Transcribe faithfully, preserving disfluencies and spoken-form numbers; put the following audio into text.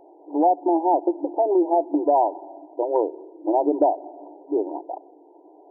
Watch my house. Let's pretend we have some dogs. Don't worry. We're not getting back. You're not back.